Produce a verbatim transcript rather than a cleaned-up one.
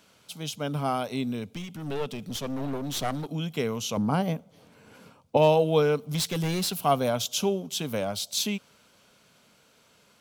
Hvis man har en bibel med, og det er den sådan nogenlunde samme udgave som mig. Og øh, vi skal læse fra vers to til vers ti.